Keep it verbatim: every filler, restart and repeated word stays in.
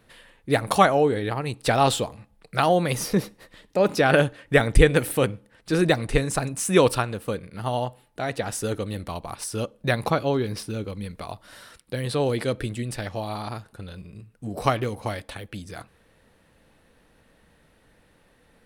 两块欧元，然后你夹到爽。然后我每次都夹了两天的份，就是两天三四六餐的份，然后大概夹十二个面包吧，两块欧元十二个面包，等于说我一个平均才花可能五块六块台币这样。